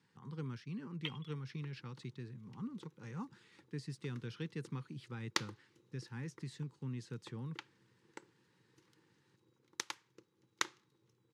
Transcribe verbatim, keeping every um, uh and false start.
eine andere Maschine und die andere Maschine schaut sich das eben an und sagt, ah ja, das ist der und der Schritt, jetzt mache ich weiter. Das heißt, die Synchronisation